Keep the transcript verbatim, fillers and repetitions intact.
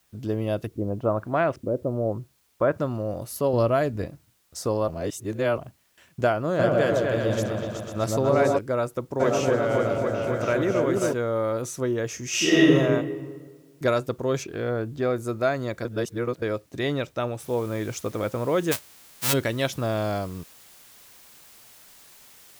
для меня такими Junk Miles, поэтому, поэтому соло-райды, соло-райды, да, ну и опять же, конечно, на соло-райдах гораздо проще контролировать э, свои ощущения, гораздо проще э, делать задания, когда тебе дает тренер там условно или что-то в этом роде. Ну и, конечно,